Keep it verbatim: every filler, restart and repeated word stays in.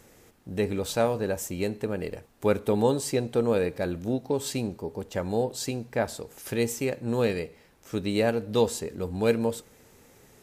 desglosados de la siguiente manera: Puerto Montt ciento nueve, Calbuco cinco, Cochamó sin caso, Fresia nueve, Frutillar doce, Los Muermos